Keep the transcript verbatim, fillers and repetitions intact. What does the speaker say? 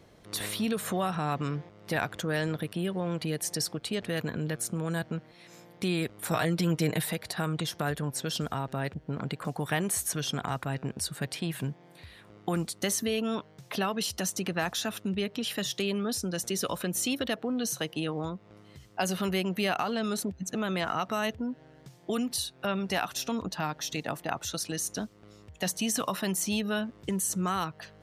Viele Vorhaben der aktuellen Regierung, die jetzt diskutiert werden in den letzten Monaten, die vor allen Dingen den Effekt haben, die Spaltung zwischen Arbeitenden und die Konkurrenz zwischen Arbeitenden zu vertiefen. Und deswegen glaube ich, dass die Gewerkschaften wirklich verstehen müssen, dass diese Offensive der Bundesregierung, also von wegen wir alle müssen jetzt immer mehr arbeiten und ähm, der Acht-Stunden-Tag steht auf der Abschussliste, dass diese Offensive ins Mark